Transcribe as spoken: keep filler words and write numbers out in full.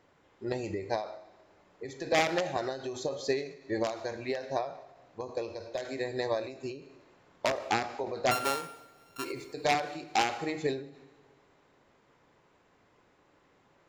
नहीं देखा। इफ्तिकार ने हाना जोसेफ से विवाह कर लिया था। वह कलकत्ता की रहने वाली थी। और आपको बता दूं कि इफ्तिकार की आखिरी फिल्म